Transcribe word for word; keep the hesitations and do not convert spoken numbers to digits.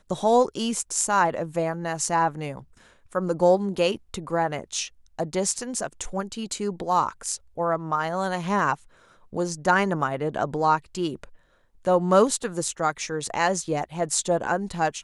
the whole east side of Van Ness Avenue, from the Golden Gate to Greenwich, a distance of twenty-two blocks, or a mile and a half, was dynamited a block deep, though most of the structures as yet had stood untouched